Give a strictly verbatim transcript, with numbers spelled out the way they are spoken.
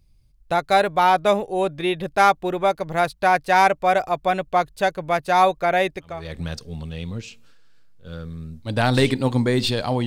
तकर बादहुँ ओ दृढ़तापूर्वक भ्रष्टाचार पर अपन पक्षक बचाव करैत कहलनि. Maar daar leek het nog een beetje oude